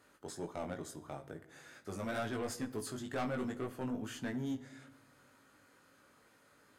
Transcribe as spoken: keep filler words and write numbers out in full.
posloucháme do sluchátek. To znamená, že vlastně to, co říkáme do mikrofonu, už není